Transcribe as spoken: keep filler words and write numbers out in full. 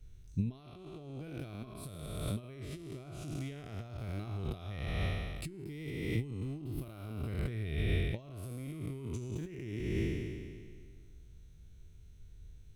Marco Pongal کا مقصد مویشیوں کا شکریہ ادا کرنا ہوتا ہے، کیونکہ وہ دودھ فراہم کرتے ہیں اور زمینوں کو جوتنے کے